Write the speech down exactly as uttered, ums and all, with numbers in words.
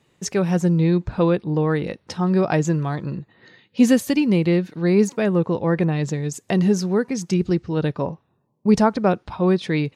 Francisco has a new poet laureate, Tongo Eisen Martin. He's a city native raised by local organizers, and his work is deeply political. We talked about poetry